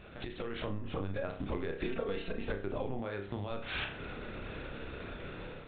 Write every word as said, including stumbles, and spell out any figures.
die Story schon, schon in der ersten Folge erzählt, aber ich, ich sage das auch nochmal jetzt nochmal.